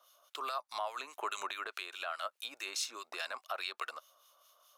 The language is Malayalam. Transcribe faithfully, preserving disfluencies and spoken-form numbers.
ത്തുള്ള മൗളിംഗ് കൊടുമുടിയുടെ പേരിലാണ് ഈ ദേശീയോദ്യാനം അറിയപ്പെടുന്നത്.